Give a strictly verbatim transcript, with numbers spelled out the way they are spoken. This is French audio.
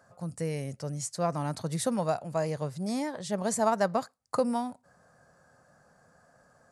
raconter ton histoire dans l'introduction, mais on va, on va y revenir. J'aimerais savoir d'abord comment